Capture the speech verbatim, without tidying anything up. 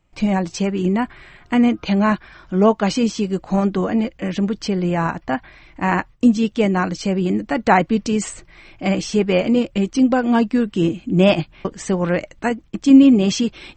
튀어야 제비나 아니 탱아 로가시시기 콘도 아니 림부칠이야다 아 인지께 날 제비인다 다이비티스 에 셰베 아니 징방아규기 네 서로 다 진니 내시